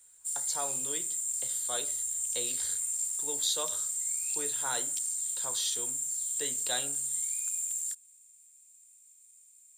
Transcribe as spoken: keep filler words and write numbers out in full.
Atalnwyd effaith eich, glywsoch, hwyrhau, calsiwm, deugain,